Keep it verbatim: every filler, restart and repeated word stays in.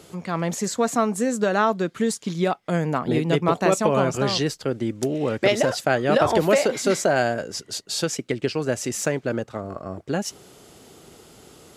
Quand même, c'est soixante-dix dollars de plus qu'il y a un an. Mais, il y a une augmentation constante. Pourquoi pas un registre des baux euh, comme là, ça se fait ailleurs? Parce que moi, fait... ça, ça, ça, ça, c'est quelque chose d'assez simple à mettre en, en place.